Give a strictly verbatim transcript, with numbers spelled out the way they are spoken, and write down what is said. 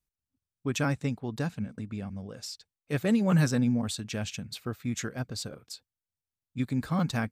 which I think will definitely be on the list. If anyone has any more suggestions for future episodes, you can contact